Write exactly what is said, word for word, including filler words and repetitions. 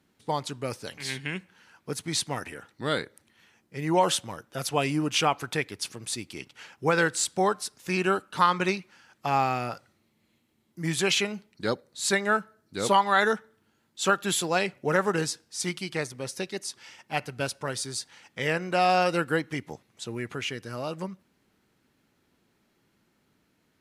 sponsor both things. Mm-hmm. Let's be smart here. Right. And you are smart. That's why you would shop for tickets from SeatGeek. Whether it's sports, theater, comedy, uh, musician, yep. singer, yep. songwriter, Cirque du Soleil, whatever it is, SeatGeek has the best tickets at the best prices, and uh, they're great people. So we appreciate the hell out of them.